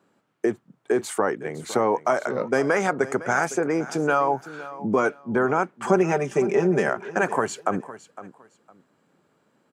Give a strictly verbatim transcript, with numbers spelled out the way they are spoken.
it it's frightening. It's frightening. So, I, so they may have the, they capacity, may have the capacity to know, to know but they're not putting anything in there. And of course, I'm.